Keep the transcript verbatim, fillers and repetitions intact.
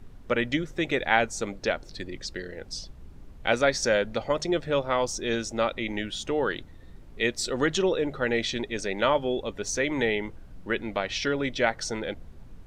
but I do think it adds some depth to the experience. As I said, The Haunting of Hill House is not a new story. Its original incarnation is a novel of the same name written by Shirley Jackson and